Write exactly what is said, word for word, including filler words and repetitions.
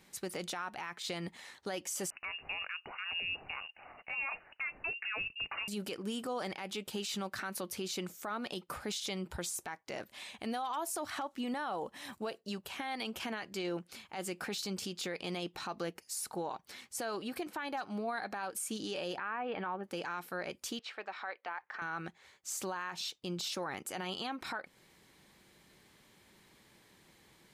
with a job action like sus- you get legal and educational consultation from a Christian perspective. And they'll also help you know what you can and cannot do as a Christian teacher in a public school. So you can find out more about C E A I and all that they offer at teachfortheheart.com slash insurance. And I am part